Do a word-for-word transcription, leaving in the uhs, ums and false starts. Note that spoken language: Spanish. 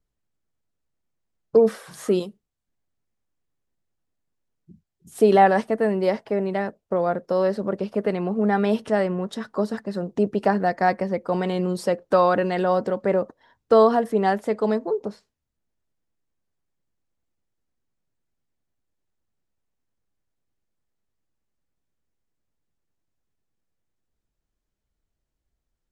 Uf, sí. Sí, la verdad es que tendrías que venir a probar todo eso porque es que tenemos una mezcla de muchas cosas que son típicas de acá, que se comen en un sector, en el otro, pero todos al final se comen juntos.